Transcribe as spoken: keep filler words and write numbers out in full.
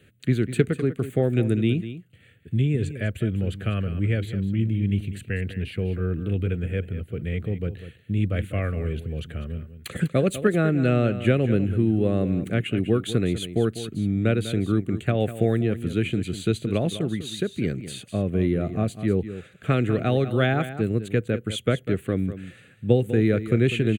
These are typically performed in the knee. The knee is absolutely the most common. We have some really unique experience in the shoulder, a little bit in the hip and the foot and ankle, but knee by far and away is the most common. Now let's bring on a gentleman who um, actually works in a sports medicine group in California, a physician's assistant, but also recipient of a uh, osteochondral allograft. And let's get that perspective from both a uh, clinician and